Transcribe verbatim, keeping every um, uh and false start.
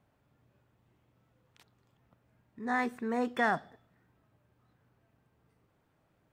Nice makeup.